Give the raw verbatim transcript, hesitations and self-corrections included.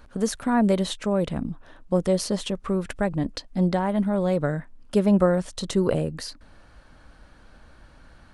For this crime they destroyed him, but their sister proved pregnant and died in her labor, giving birth to two eggs.